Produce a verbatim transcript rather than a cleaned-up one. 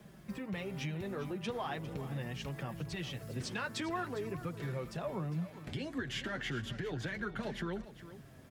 through May, June, and early July before the national competition. But it's not too early to book your hotel room. Gingrich Structures builds agricultural